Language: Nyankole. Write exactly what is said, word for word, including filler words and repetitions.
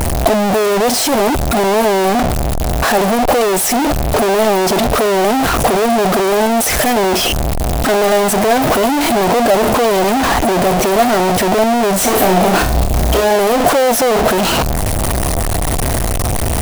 Omu bwire bw'ekiro munonga hariho okwezi kw'erangi erikwera kuri ahaiguru y'amaizi kandi amarangi gako nigo garikwera nigateera aha mutwe gw'amaizi ago. Enyuma y'okwezi okwe